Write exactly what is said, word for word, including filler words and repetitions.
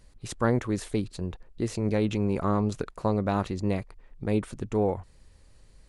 He sprang to his feet and, disengaging the arms that clung about his neck, made for the door.